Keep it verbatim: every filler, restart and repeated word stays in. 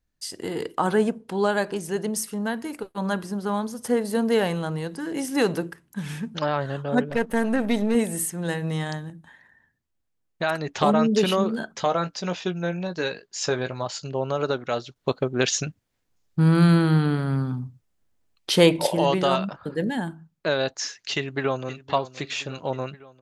e, arayıp bularak izlediğimiz filmler değil ki. Onlar bizim zamanımızda televizyonda yayınlanıyordu. İzliyorduk. Aynen öyle. Hakikaten de bilmeyiz isimlerini yani. Yani Onun Tarantino dışında Tarantino filmlerine de severim aslında. Onlara da birazcık bakabilirsin. hmm, şey O, Kill o Bill da, onundu değil mi? evet, Kill Bill onun, Pulp Fiction onun.